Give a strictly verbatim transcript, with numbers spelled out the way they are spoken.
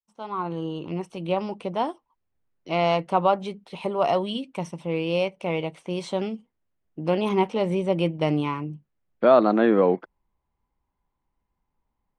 اصلا على الانستجرام وكده. آه كبادجت حلوة قوي، كسفريات، كريلاكسيشن. الدنيا هناك لذيذة جدا يعني. فعلا ايوه.